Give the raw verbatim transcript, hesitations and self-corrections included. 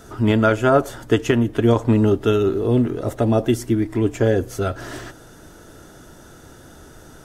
Не нажат, в течение трех минут он автоматически выключается.